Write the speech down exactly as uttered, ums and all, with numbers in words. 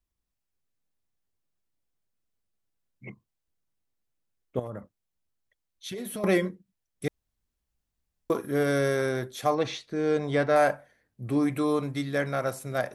Doğru. Şey sorayım. e, çalıştığın ya da duyduğun dillerin arasında